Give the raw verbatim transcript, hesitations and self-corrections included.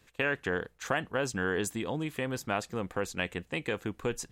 character, Trent Reznor is the only famous masculine person I can think of who puts